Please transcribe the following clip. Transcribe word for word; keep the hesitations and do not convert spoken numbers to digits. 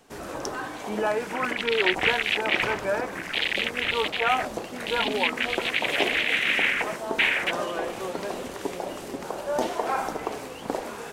Il a évolué au Denver Nuggets, Minnesota Timberwolves.